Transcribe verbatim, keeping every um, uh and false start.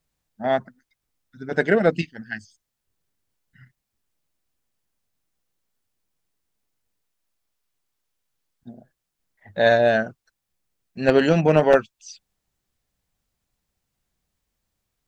اه، هتبقى تجربه لطيفه انا حاسس. آه نابليون بونابرت.